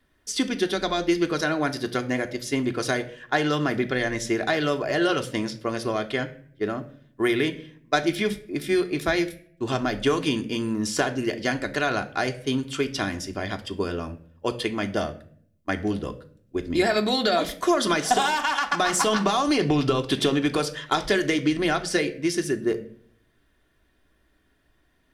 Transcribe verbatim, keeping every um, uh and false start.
stupid to talk about this because I don't want to talk negative thing because I, I love my Bipriani seed. I love a lot of things from Slovakia, you know, really. But if you if you if I to have my jogging in Saturday Janka Krala, I think three times if I have to go along or take my dog, my bulldog with me. You have a bulldog? Of course, my son my son bought me a bulldog to tell me because after they beat me up, say this is a, the